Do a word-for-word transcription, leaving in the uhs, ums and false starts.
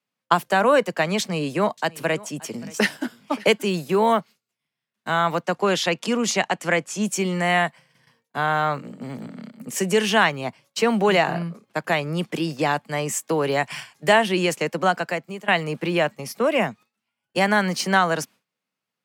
А второе — это, конечно, ее отвратительность. Это ее а, вот такое шокирующее, отвратительное а, содержание. Чем более mm-hmm. такая неприятная история, даже если это была какая-то нейтральная и приятная история, и она начинала распространяться,